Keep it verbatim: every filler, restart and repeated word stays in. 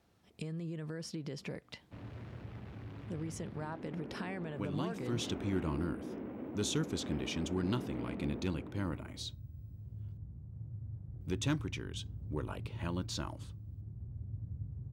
In the University District, the recent rapid retirement of the mortgage... When life first appeared on Earth, the surface conditions were nothing like an idyllic paradise. The temperatures were like hell itself.